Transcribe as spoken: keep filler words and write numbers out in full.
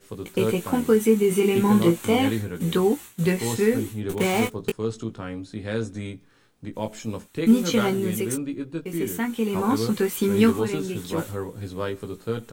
était composé des éléments de terre, d'eau, de feu, d'air. Nichiren nous explique que ces cinq éléments sont aussi Myoho Renge Kyo.